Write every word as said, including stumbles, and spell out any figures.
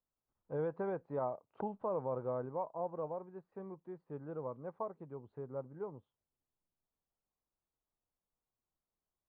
Evet evet ya. Tulpar var galiba. Abra var. Bir de Semruk diye serileri var. Ne fark ediyor bu seriler biliyor musun?